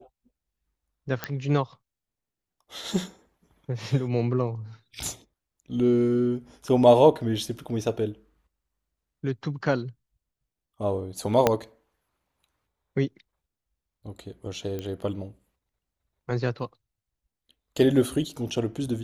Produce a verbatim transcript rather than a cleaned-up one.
D'Afrique du Nord. Le Mont Blanc. Le... C'est au Maroc, mais je sais plus comment il s'appelle. Le Toubkal. Ah ouais, c'est au Maroc. Oui, Ok, moi, je savais- j'avais pas le nom. vas-y à toi. Quel est le fruit qui contient le plus de